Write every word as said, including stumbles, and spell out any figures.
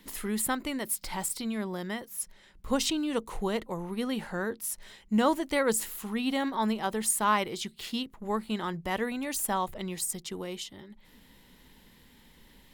through something that's testing your limits, pushing you to quit, or really hurts, know that there is freedom on the other side as you keep working on bettering yourself and your situation.